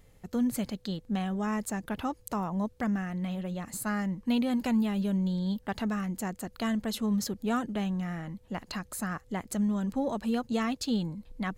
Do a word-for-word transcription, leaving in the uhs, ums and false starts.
กระตุ้นเศรษฐกิจแม้ว่าจะกระทบต่องบประมาณในระยะสั้นในเดือนกันยายนนี้รัฐบาลจะจัดการประชุมสุดยอดแรงงานและทักษะและจำนวนผู้อพยพย้ายถิ่นนับ